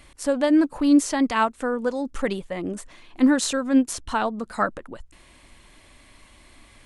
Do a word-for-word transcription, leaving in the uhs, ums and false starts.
So then the queen sent out for little pretty things, and her servants piled the carpet with